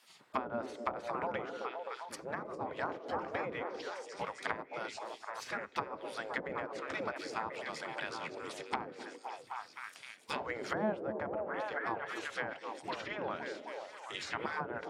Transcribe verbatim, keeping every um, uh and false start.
Para, para São Lourenço, nada de aliás por médicos, burocratas, sentados em gabinetes climatizados das empresas municipais. Ao invés da Câmara Municipal rever os vilas e chamar